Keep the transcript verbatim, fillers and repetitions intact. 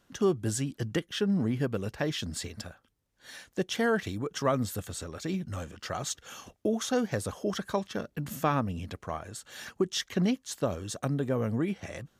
to a busy addiction rehabilitation centre. The charity which runs the facility, Nova Trust, also has a horticulture and farming enterprise which connects those undergoing rehab